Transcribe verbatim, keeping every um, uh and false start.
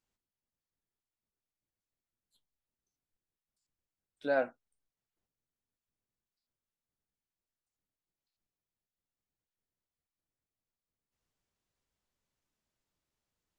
Claro,